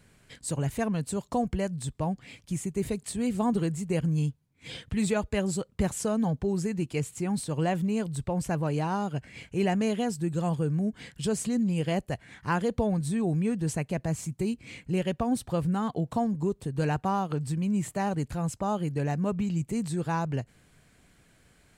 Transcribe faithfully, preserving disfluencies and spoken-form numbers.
sur la fermeture complète du pont qui s'est effectuée vendredi dernier. Plusieurs pers- personnes ont posé des questions sur l'avenir du pont Savoyard et la mairesse de Grand-Remous, Jocelyne Lirette, a répondu au mieux de sa capacité, les réponses provenant au compte-gouttes de la part du ministère des Transports et de la Mobilité durable.